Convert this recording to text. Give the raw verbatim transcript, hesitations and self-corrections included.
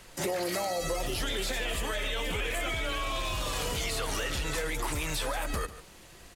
Going on, brother. Street Champs Radio. He's a legendary Queens rapper.